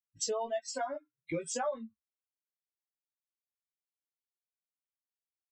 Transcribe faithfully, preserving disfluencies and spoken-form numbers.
Until next time, good selling.